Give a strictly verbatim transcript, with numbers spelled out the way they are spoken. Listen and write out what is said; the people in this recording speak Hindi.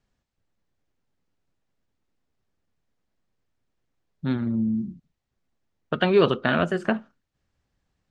हम्म। पतंग भी हो सकता है ना वैसे इसका।